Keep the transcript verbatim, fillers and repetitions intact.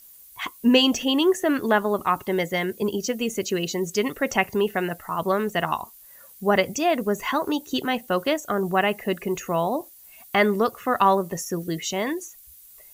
maintaining some level of optimism in each of these situations didn't protect me from the problems at all. What it did was help me keep my focus on what I could control and look for all of the solutions